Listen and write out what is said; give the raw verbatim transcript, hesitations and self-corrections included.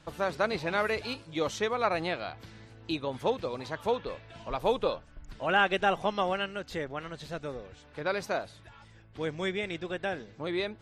Dani Senabre y Joseba Larrañaga. Y con Fouto, con Isaac Fouto. Hola, Fouto. Hola, ¿qué tal, Juanma? Buenas noches, buenas noches a todos. ¿Qué tal estás? Pues muy bien, ¿y tú qué tal? Muy bien.